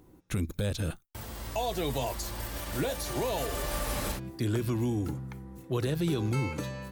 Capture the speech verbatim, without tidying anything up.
Drink better. Autobots, let's roll! Deliveroo. Whatever your mood,